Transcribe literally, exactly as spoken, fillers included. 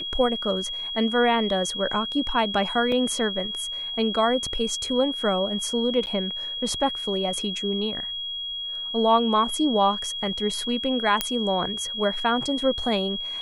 porticos, and verandas were occupied by hurrying servants, and guards paced to and fro and saluted him respectfully as he drew near. Along mossy walks and through sweeping grassy lawns, where fountains were playing